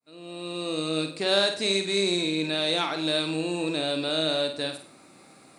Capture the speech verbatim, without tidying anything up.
كاتبين يعلمون ما تفعلون